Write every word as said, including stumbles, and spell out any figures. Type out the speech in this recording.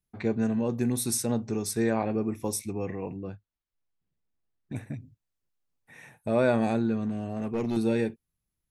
يا ابني انا مقضي نص السنة الدراسية على باب الفصل بره والله. اه يا معلم، انا انا برضو زيك.